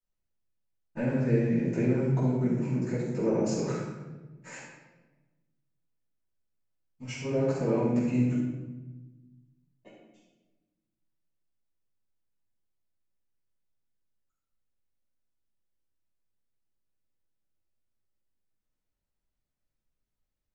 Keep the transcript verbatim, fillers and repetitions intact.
عارف يعني تقريبا كونج المفروض كانت تبقى العاصمة. مشهورة أكتر أه من بكين.